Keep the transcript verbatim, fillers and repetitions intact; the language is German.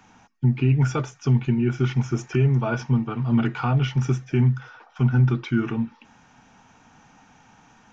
Im Gegensatz zum chinesischen System weiß man beim amerikanischen System von Hintertüren.